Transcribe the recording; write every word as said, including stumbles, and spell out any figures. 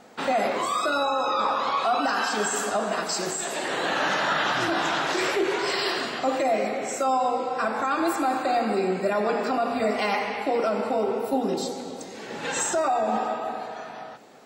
Okay, so obnoxious, obnoxious. Okay, so I promised my family that I wouldn't come up here and act quote unquote foolish. So